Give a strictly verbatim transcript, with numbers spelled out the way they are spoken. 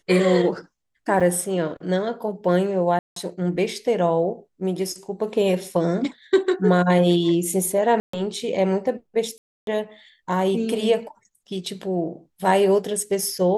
Eu, cara, assim, ó, não acompanho, eu acho um besterol. Me desculpa quem é fã, mas, sinceramente, é muita besteira. Aí cria Sim. coisa que, tipo, vai outras pessoas.